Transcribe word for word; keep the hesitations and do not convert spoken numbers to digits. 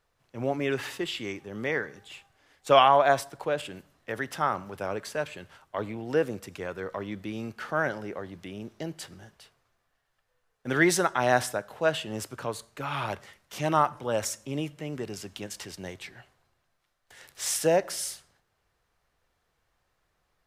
and want me to officiate their marriage. So I'll ask the question every time, without exception, are you living together? Are you being currently, are you being intimate? And the reason I ask that question is because God cannot bless anything that is against his nature. Sex